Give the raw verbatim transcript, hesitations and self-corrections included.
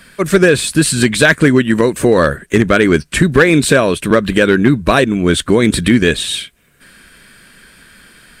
Vote for this. This is exactly what you vote for. Anybody with two brain cells to rub together knew Biden was going to do this.